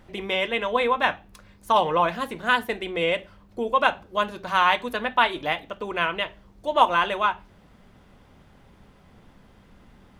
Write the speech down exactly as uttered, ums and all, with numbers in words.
ซนติเมตรเลยนะเว้ยว่าแบบสองร้อยห้าสิบห้าเซนติเมตรกูก็แบบวันสุดท้ายกูจะไม่ไปอีกแล้วประตูน้ำเนี่ยกูบอกร้านเลยว่า